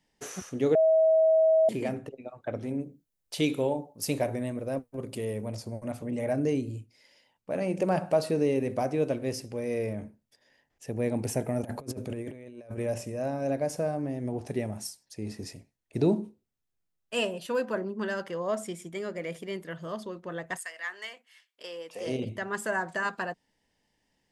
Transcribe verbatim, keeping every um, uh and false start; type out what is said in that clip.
Yo creo que gigante, no, un jardín chico, sin jardín en verdad, porque bueno, somos una familia grande y bueno, y el tema de espacio de, de patio tal vez se puede, se puede compensar con otras cosas, pero yo creo que la privacidad de la casa me, me gustaría más. Sí, sí, sí. ¿Y tú? Eh, yo voy por el mismo lado que vos y si tengo que elegir entre los dos, voy por la casa grande. Eh, te- está Sí. más adaptada para